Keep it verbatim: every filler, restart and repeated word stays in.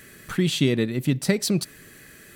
appreciate it if you'd take some time